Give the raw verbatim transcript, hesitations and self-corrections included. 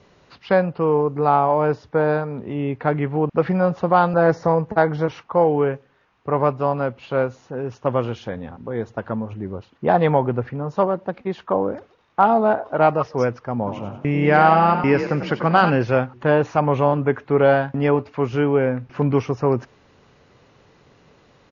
sprzętu dla O S P i K G W. Dofinansowane są także szkoły prowadzone przez stowarzyszenia, bo jest taka możliwość. Ja nie mogę dofinansować takiej szkoły, ale Rada Sołecka może. I ja jestem przekonany, że te samorządy, które nie utworzyły Funduszu Sołeckiego,